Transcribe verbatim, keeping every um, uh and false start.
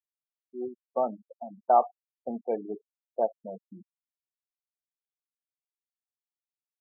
Huge buns and tough, sprinkled with chestnut cheese.